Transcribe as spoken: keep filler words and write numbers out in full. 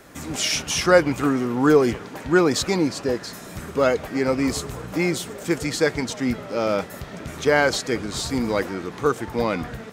Shredding through the really, really skinny sticks, but you know these these fifty-second Street uh, jazz sticks seemed like it was a perfect one.